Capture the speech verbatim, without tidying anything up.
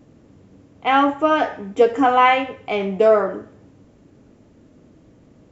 Alferd Jacalyn and Derl